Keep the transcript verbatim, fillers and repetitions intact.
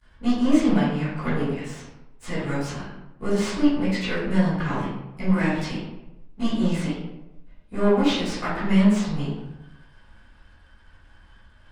"Be easy, my dear Cornelius," said Rosa, with a sweet mixture of melancholy and gravity. "Be easy. Your wishes are commands to me.